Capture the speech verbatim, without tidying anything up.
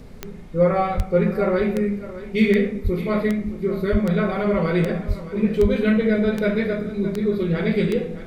द्वारा त्वरित कार्रवाई की गई। सुषमा सिंह जो स्वयं महिला थाना प्रभारी है, उन्हें चौबीस घंटे के अंदर करने का को सुलझाने के लिए